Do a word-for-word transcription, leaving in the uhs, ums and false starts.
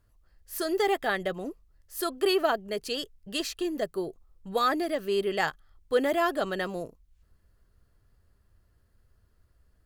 సుందరకాండము సుగ్రీవాజ్ఞచే గిష్కింధకు వానర వీరుల పునరాగమనము.